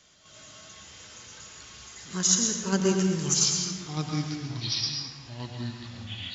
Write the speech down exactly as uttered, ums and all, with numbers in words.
Машина падает вниз. Падает вниз. Падает вниз.